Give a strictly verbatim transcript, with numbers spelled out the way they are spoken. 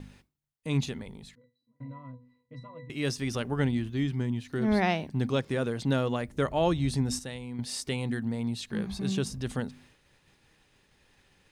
ancient manuscripts. Not, it's not like the E S V is like, we're going to use these manuscripts, right. and neglect the others. No, like they're all using the same standard manuscripts. Mm-hmm. It's just a different.